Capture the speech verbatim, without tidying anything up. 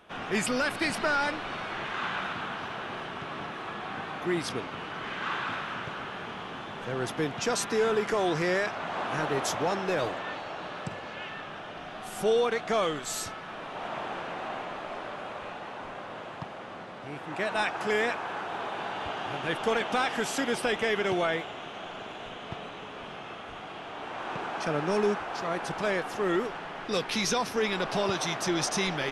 He's left his man. Griezmann. There has been just the early goal here, and it's one nil. Forward it goes. He can get that clear. And they've got it back as soon as they gave it away. Çalhanoğlu tried to play it through. Look, he's offering an apology to his teammate.